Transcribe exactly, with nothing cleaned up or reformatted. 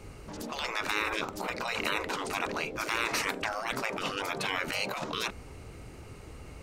Pulling the van up quickly and confidently, the van trapped directly behind the tow vehicle.